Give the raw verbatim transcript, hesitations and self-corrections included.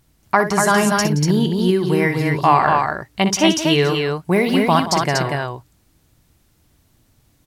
are designed, are designed to meet you where you are and take you where you want to go.